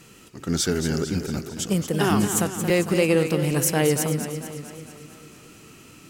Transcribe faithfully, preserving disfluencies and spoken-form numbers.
Man kunde se det via internet också. Internet, ja. Så att vi har ju kollegor runt om i hela Sverige som